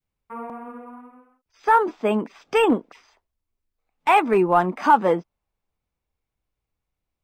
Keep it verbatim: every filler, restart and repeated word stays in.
Something stinks. Everyone covers